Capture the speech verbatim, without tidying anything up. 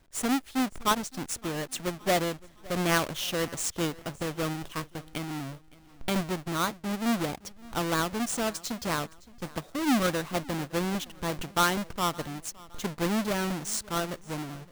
Some few Protestant spirits regretted the now assured escape of their Roman Catholic enemy, and would not even yet allow themselves to doubt that the whole murder had been arranged by divine providence to bring down the Scarlet Woman.